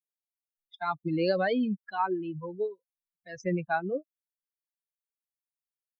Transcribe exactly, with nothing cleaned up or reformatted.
Staff मिलेगा भाई, काल नहीं भोगो, पैसे निकालो।